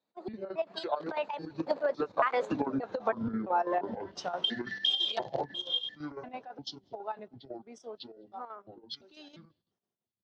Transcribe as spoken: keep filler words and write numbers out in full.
होगा नहीं कुछ भी सोच